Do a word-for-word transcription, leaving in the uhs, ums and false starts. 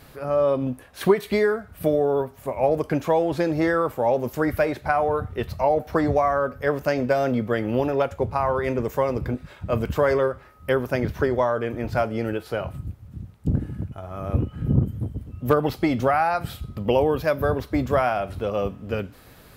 um, switch gear for, for all the controls in here, for all the three-phase power. It's all pre-wired, everything done. You bring one electrical power into the front of the, of the trailer. Everything is pre-wired in, inside the unit itself. Um, variable speed drives. The blowers have variable speed drives. The, the